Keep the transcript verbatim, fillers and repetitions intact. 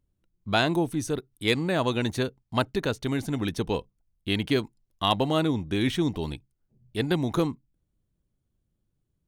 Bank officer എന്നെ അവഗണിച്ച് മറ്റ് കസ്റ്റമേഴ്സിനെ വിളിച്ചപ്പോ എനിക്ക് അപമാനവും ദേഷ്യവും തോന്നി. എന്റെ മുഖം